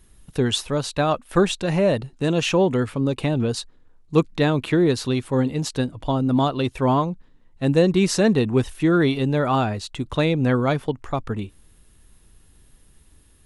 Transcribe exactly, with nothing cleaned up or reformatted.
Authors thrust out first a head, then a shoulder from the canvas, looked down curiously for an instant upon the motley throng, and then descended with fury in their eyes to claim their rifled property.